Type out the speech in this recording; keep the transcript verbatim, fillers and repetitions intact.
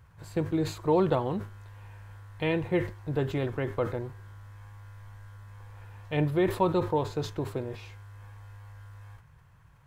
simply scroll down and hit the jailbreak button and wait for the process to finish.